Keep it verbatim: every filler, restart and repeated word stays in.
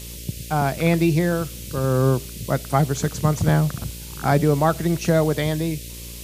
uh, Andy here for, what, five or six months now. I do a marketing show with Andy.